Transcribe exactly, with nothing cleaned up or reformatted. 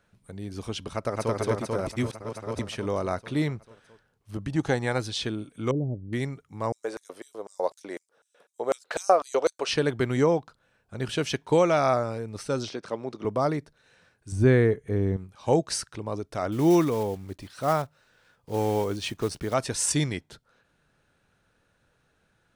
אני זוכר שבאחת ההרצאות הראיתי את הפרטים שלו על האקלים, ובדיוק העניין הזה של לא להבין מהו מזג אוויר ומהו אקלים. הוא אומר, קר, יורד פה שלג בניו יורק, אני חושב שכל הנושא הזה של התחממות גלובלית, זה הוקס, כלומר זה תעלול או מתיחה, או איזושהי קונספירציה סינית.